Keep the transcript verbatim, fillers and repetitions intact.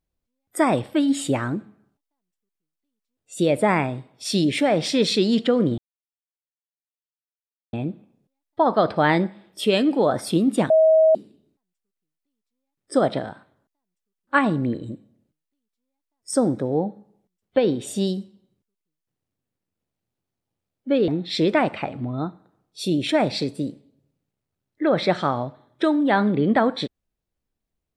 再飞翔，写在许帅逝世一周年。报告团全国巡讲。作者艾敏，诵读贝西。为时代楷模，许帅事迹，落实好中央领导指